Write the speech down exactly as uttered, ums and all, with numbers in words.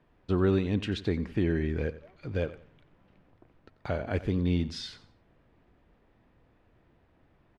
It's a really interesting theory that that I, I think needs